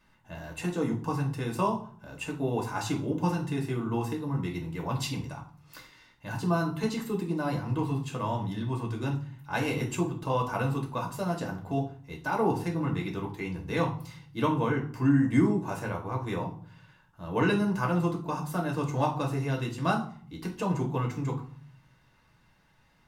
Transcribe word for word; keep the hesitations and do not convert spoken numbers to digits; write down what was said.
최저 육 퍼센트에서 최고 사십오 퍼센트의 세율로 세금을 매기는 게 원칙입니다. 하지만 퇴직소득이나 양도소득처럼 일부 소득은 아예 애초부터 다른 소득과 합산하지 않고 따로 세금을 매기도록 되어 있는데요. 이런 걸 분류과세라고 하고요. 원래는 다른 소득과 합산해서 종합과세 해야 되지만 이 특정 조건을 충족